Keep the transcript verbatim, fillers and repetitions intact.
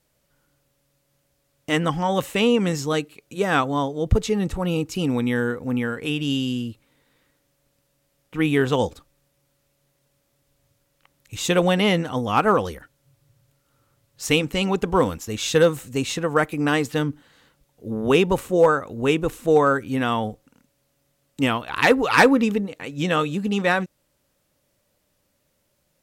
And the Hall of Fame is like, yeah, well, we'll put you in in twenty eighteen when you're when you're eighty-three years old. He should have went in a lot earlier. Same thing with the Bruins. They should have they should have recognized him way before way before, you know, you know, I, I would even, you know, you can even have